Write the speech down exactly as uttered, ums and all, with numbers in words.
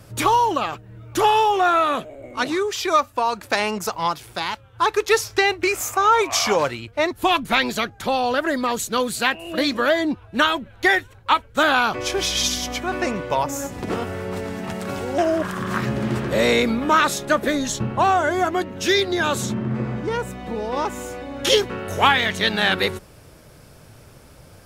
Taller! Taller! Are you sure Fog Fangs aren't fat? I could just stand beside Shorty and... Fog Fangs are tall. Every mouse knows that, Flea Brain. Now get up there! Sh sure thing, boss. Oh. A masterpiece! I am a genius! Yes, boss. Keep quiet in there before...